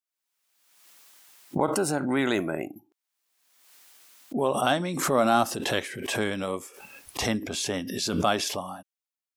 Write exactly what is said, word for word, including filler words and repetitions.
What does that really mean? Well, aiming for an after-tax return of ten percent is a baseline.